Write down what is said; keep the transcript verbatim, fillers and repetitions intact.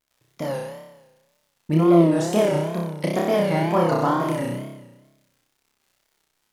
Minulle oli myös kerrottu, että perheen poika paleli.